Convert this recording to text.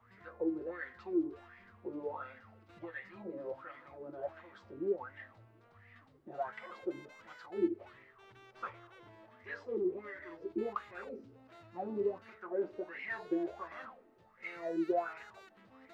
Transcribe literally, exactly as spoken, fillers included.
over there too, we want to get an email from me when I post a new one. And I post them once a week. So, this one here is in place. I'm going to get the rest of the headband from it. And, uh,